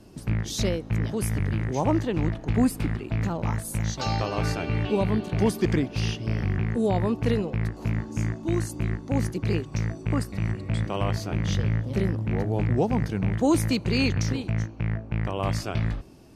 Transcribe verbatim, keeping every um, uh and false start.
Šetnja. Pusti priču. U ovom trenutku. Pusti priču. Talasanje. Talasanje. U ovom trenutku. Pusti priču. U ovom trenutku. Pusti. Pusti priču. Pusti priču. Talasanje. Šetnja. U ovom, u ovom trenutku. Pusti priču. Talasanje.